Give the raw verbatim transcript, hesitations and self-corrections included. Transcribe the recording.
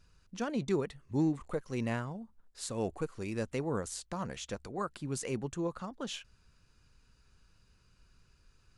Johnny Dooit moved quickly now, so quickly that they were astonished at the work he was able to accomplish.